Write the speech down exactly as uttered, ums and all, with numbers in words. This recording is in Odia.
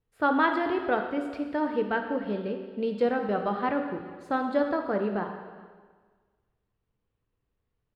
ସମାଜରେ ପ୍ରତିଷ୍ଠିତ ହେବାକୁ ହେଲେ ନିଜର ବ୍ୟବହାରକୁ ସଂଯତ କରିବା।